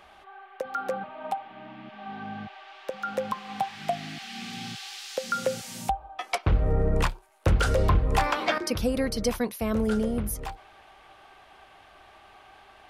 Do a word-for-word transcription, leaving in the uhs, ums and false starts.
To cater to different family needs,